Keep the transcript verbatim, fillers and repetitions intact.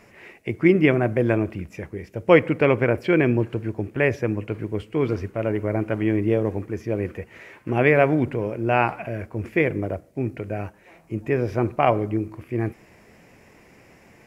E quindi è una bella notizia questa. Poi tutta l'operazione è molto più complessa, è molto più costosa, si parla di quaranta milioni di euro complessivamente, ma aver avuto la eh, conferma appunto da Intesa San Paolo di un finanziamento